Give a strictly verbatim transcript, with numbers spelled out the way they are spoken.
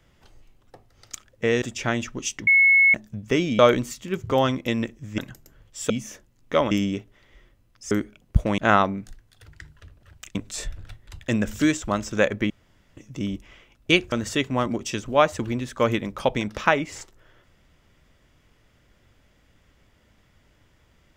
is to change which these. So instead of going in the so these go in the so point um in the first one, so that would be the X on the second one, which is Y. So we can just go ahead and copy and paste